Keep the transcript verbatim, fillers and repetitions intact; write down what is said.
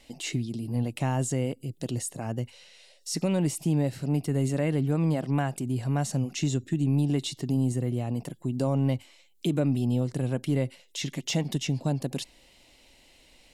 civili nelle case e per le strade. Secondo le stime fornite da Israele, gli uomini armati di Hamas hanno ucciso più di mille cittadini israeliani, tra cui donne e bambini, oltre a rapire circa centocinquanta persone.